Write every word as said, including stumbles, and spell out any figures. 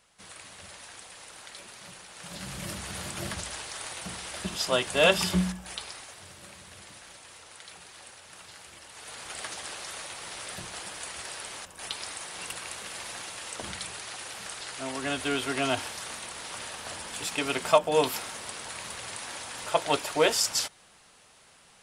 Just like this. And what we're going to do is we're going to just give it a couple of couple of twists.